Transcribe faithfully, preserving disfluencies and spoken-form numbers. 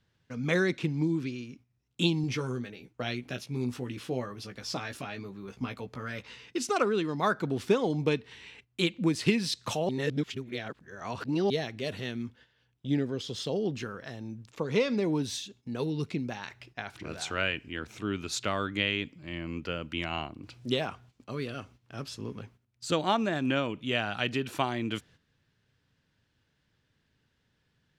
American movie in Germany, right? That's Moon forty-four. It was like a sci-fi movie with Michael Paré. It's not a really remarkable film, but it was his call. Yeah, get him Universal Soldier. And for him, there was no looking back after that. That's right. You're through the Stargate and uh, beyond. Yeah. Oh, yeah. Absolutely. So on that note, yeah, I did find